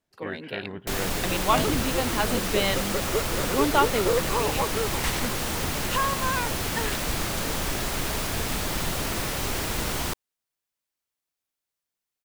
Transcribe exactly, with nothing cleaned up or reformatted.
scoring game. I mean, Washington's defense hasn't been... Everyone thought they were going to be.